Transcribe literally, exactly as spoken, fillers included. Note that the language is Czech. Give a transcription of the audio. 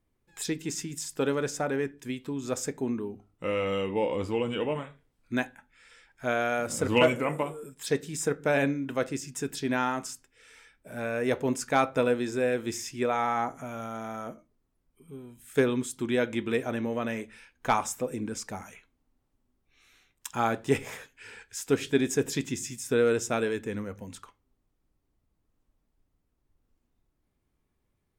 tři tisíce sto devadesát devět tweetů za sekundu. Uh, o zvolení Obamy? Ne. Uh, srpen, zvolení Trumpa? třetího srpna dva tisíce třináct uh, japonská televize vysílá uh, film studia Ghibli animovaný Castle in the Sky. A těch sto čtyřicet tři tisíc sto devadesát devět je jenom Japonsko.